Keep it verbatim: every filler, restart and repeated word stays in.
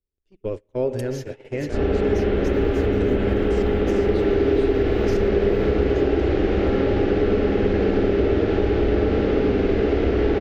People have called him the handsomest.